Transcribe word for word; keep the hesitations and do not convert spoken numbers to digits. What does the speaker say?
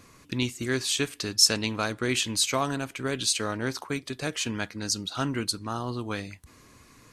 beneath the Earth shifted, sending vibrations strong enough to register on earthquake detection mechanisms hundreds of miles away.